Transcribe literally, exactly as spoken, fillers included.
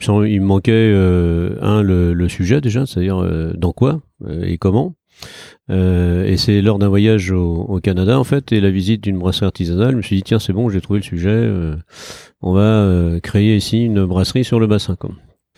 Puis il me manquait, euh, un, le, le sujet déjà, c'est-à-dire euh, dans quoi euh, et comment. Euh, et c'est lors d'un voyage au, au Canada, en fait, et la visite d'une brasserie artisanale, je me suis dit, tiens, c'est bon, j'ai trouvé le sujet, euh, on va euh, créer ici une brasserie sur le bassin, quoi.